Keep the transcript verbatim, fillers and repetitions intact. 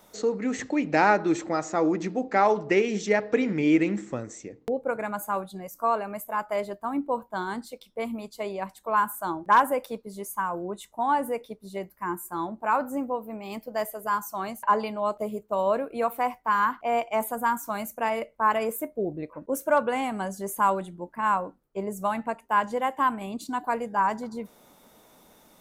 sobre os cuidados com a saúde bucal desde a primeira infância. O programa Saúde na Escola é uma estratégia tão importante que permite aí a articulação das equipes de saúde com as equipes de educação para o desenvolvimento dessas ações ali no território e ofertar é, essas ações pra, para esse público. Os problemas de saúde bucal, eles vão impactar diretamente na qualidade de